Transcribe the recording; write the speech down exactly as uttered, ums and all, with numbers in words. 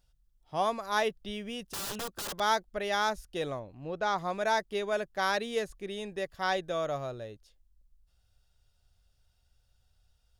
हम आइ टीवी चालू करबाक प्रयास केलहुँ मुदा हमरा केवल कारी स्क्रीन देखाइ दऽ रहल अछि।